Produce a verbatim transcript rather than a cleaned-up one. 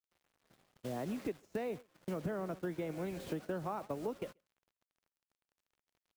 Yeah, and you could say, you know, they're on a three-game winning streak. They're hot, but look at